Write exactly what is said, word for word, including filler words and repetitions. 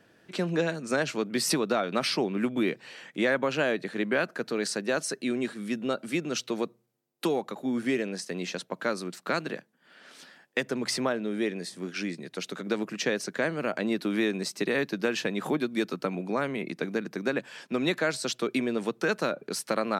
знаешь, вот без всего, да, на шоу, ну любые. Я обожаю этих ребят, которые садятся, и у них видно, видно, что вот то, какую уверенность они сейчас показывают в кадре, это максимальная уверенность в их жизни. То, что когда выключается камера, они эту уверенность теряют, и дальше они ходят где-то там углами и так далее, и так далее. Но мне кажется, что именно вот эта сторона,